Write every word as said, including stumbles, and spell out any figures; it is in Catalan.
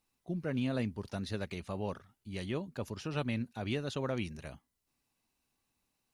Comprenia la importància d'aquell favor, i allò que forçosament havia de sobrevindre.